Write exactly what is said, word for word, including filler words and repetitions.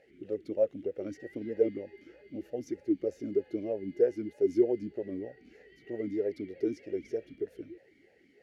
le doctorat comme préparer, ce qui est formidable en France, c'est que tu peux passer un doctorat ou une thèse, même si tu as zéro diplôme avant, tu trouves un directeur de thèse qui l'accepte, tu peux le faire.